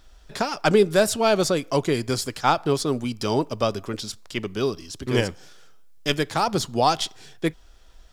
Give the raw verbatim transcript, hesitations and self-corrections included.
The cop. I mean, that's why I was like, okay, does the cop know something we don't about the Grinch's capabilities? Because yeah. if the cop is watching, the